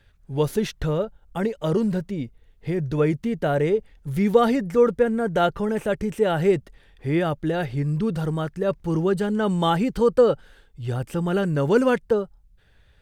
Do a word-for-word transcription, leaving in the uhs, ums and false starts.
वसिष्ठ आणि अरुंधती हे द्वैती तारे विवाहित जोडप्यांना दाखवण्यासाठीचे आहेत हे आपल्या हिंदू धर्मातल्या पूर्वजांना माहीत होतं याचं मला नवल वाटतं.